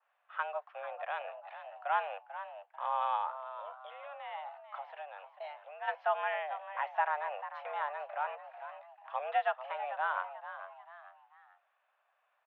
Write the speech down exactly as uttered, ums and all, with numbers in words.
한국 국민들은 그런 어, 인륜에 거스르는 인간성을 말살하는, 침해하는 그런 범죄적 행위가